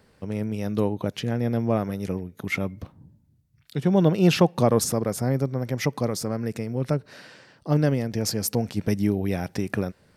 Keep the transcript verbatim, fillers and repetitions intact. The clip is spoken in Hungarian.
én milyen dolgokat csinálni, hanem valamennyire logikusabb. Úgyhogy mondom, én sokkal rosszabbra számítottam, nekem sokkal rosszabb emlékeim voltak, ami nem jelenti azt, hogy a Stone Keep egy jó játék lenne.